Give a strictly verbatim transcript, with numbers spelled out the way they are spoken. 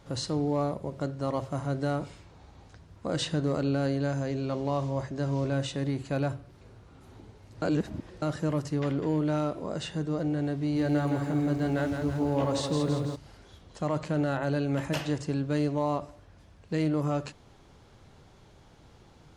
فسوى وقدر فهدى وأشهد أن لا إله إلا الله وحده لا شريك له الآخرة والأولى وأشهد أن نبينا محمدا عبده ورسوله تركنا على المحجة البيضاء ليلها